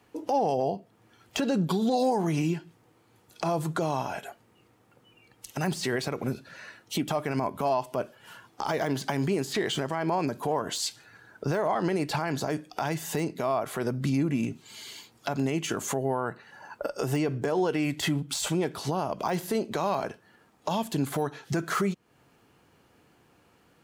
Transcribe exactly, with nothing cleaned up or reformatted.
all to the glory of God. And I'm serious. I don't want to keep talking about golf, but I, I'm, I'm being serious. Whenever I'm on the course, there are many times I, I thank God for the beauty of nature, for the ability to swing a club. I thank God often for the creation